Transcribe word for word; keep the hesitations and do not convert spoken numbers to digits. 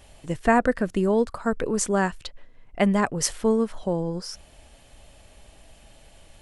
The fabric of the old carpet was left, and that was full of holes.